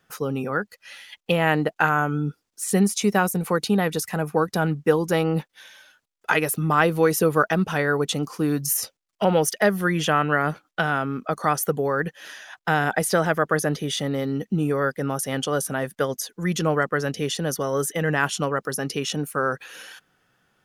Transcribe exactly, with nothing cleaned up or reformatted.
Flow New York. And um, since two thousand fourteen, I've just kind of worked on building, I guess, my voiceover empire, which includes almost every genre um, across the board. Uh, I still have representation in New York and Los Angeles, and I've built regional representation as well as international representation for